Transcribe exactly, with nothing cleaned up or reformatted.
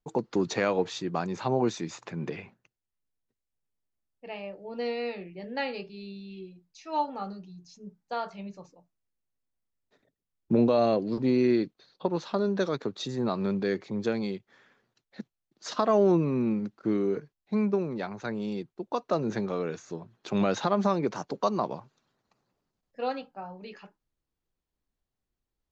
것도 제약 없이 많이 사 먹을 수 있을 텐데. 그래, 오늘 옛날 얘기 추억 나누기 진짜 재밌었어. 뭔가 우리 서로 사는 데가 겹치진 않는데 굉장히 살아온 그 행동 양상이 똑같다는 생각을 했어. 정말 사람 사는 게 다 똑같나 봐. 그러니까 우리